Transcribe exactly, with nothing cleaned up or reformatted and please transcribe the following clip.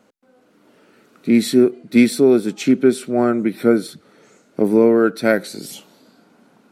Diesel, diesel is the cheapest one because of lower taxes.